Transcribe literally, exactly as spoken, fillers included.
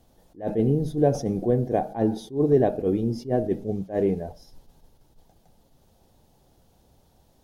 La península se encuentra al sur de la provincia de Punta Arenas.